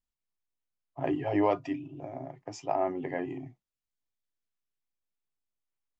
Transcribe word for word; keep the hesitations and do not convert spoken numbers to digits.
هي هيودي ال- كأس العالم اللي جاي.